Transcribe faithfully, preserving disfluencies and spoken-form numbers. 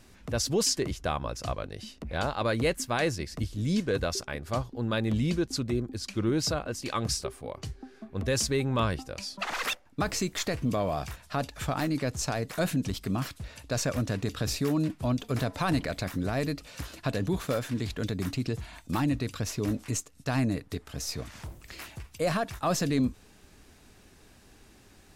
Das wusste ich damals aber nicht. Ja, aber jetzt weiß ich's. Ich liebe das einfach und meine Liebe zu dem ist größer als die Angst davor. Und deswegen mache ich das. Maxi Stettenbauer hat vor einiger Zeit öffentlich gemacht, dass er unter Depressionen und unter Panikattacken leidet, hat ein Buch veröffentlicht unter dem Titel »Meine Depression ist deine Depression«. Er hat außerdem